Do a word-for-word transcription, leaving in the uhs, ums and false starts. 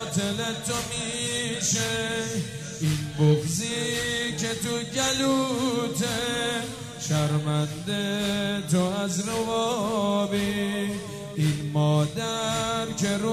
دل تو میشه این بغضی که تو گلوته، شرمنده تو از روابی این مادر که رو